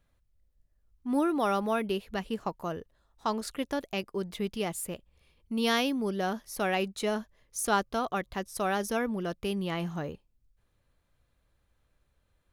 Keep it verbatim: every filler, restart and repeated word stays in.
মোৰ মৰমৰ দেশবাসীসকল, সংস্কৃতত এক উদ্ধৃতি আছে, ন্যায়মূলঃ স্বৰাজ্যঃ স্যাৎ অৰ্থাৎ স্বৰাজৰ মূলতে ন্যায় হয়।